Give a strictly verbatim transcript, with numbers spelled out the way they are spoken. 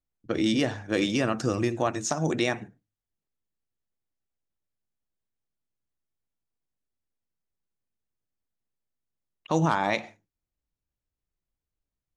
Gợi ý à? Gợi ý là nó thường liên quan đến xã hội đen. Không phải.